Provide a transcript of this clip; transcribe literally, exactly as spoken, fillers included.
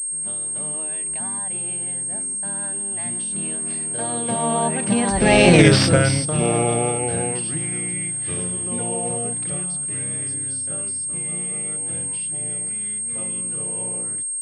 The Lord God is a sun and shield. The Lord gives grace and glory. The Lord gives grace and sun and shield. The Lord